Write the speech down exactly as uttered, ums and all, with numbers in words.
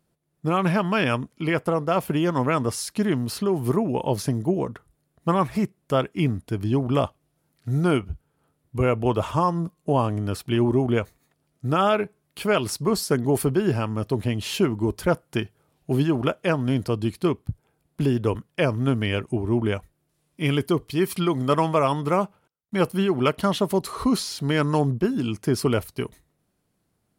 När han är hemma igen letar han därför igenom varenda skrymsle och vrå av sin gård. Men han hittar inte Viola. Nu börjar både han och Agnes bli oroliga. När kvällsbussen går förbi hemmet omkring tjugo trettio och Viola ännu inte har dykt upp blir de ännu mer oroliga. Enligt uppgift lugnar de varandra med att Viola kanske har fått skjuts med någon bil till Sollefteå.